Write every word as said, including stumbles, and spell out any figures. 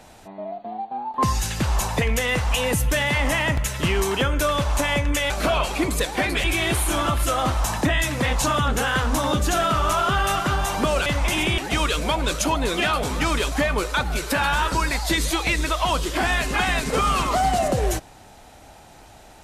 팩맨 is back. 유령도 팩맨 코 힘세 팩맨 이길 순 없어. 팩맨 천하무적. 노래 이 유령 먹는 초능형 유령 괴물 악기 다 물리칠 수 있는 건 오직 팩맨 부.